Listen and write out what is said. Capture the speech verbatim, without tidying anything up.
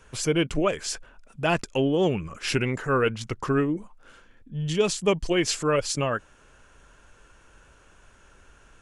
Said it twice. That alone should encourage the crew. Just the place for a snark.